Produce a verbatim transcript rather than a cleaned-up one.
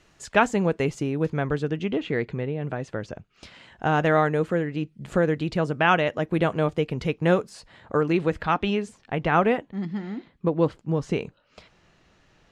discussing what they see with members of the Judiciary Committee and vice versa. Uh, there are no further de- further details about it. Like, we don't know if they can take notes or leave with copies. I doubt it, mm-hmm. but we'll we'll see.